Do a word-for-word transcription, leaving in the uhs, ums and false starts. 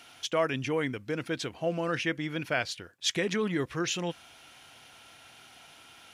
Start enjoying the benefits of homeownership even faster. Schedule your personal